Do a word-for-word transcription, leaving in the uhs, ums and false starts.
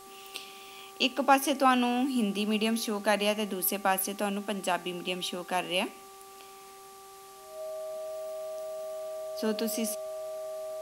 एक पासे तुहानूं हिंदी मीडियम शो कर रहा तो दूसरे पासे तुहानूं पंजाबी मीडियम शो कर रहा। सो तुसीं